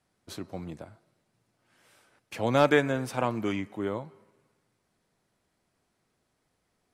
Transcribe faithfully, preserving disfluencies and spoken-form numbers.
것을 봅니다. 변화되는 사람도 있고요,